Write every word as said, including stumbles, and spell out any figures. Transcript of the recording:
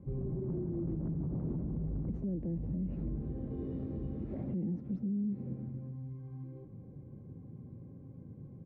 It's my birthday. Can I ask for something?